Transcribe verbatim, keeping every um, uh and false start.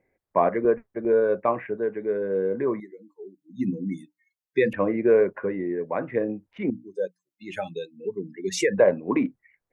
把这个这个当时的这个六亿人口、五亿农民变成一个可以完全禁锢在土地上的某种这个现代奴隶，